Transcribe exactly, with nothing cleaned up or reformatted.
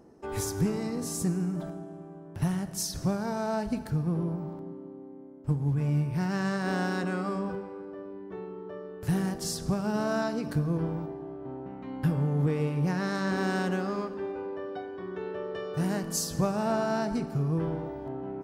is missing. That's why you go away. I know. That's why you go away. I know. That's why you go